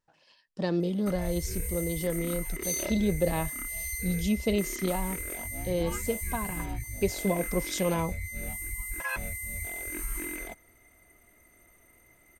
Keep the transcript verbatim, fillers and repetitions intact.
Para melhorar esse planejamento, para equilibrar e diferenciar, eh, separar pessoal profissional?